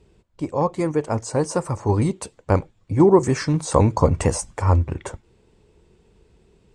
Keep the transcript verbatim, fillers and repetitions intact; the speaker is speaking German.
Georgien wird als heißer Favorit beim Eurovision Song Contest gehandelt.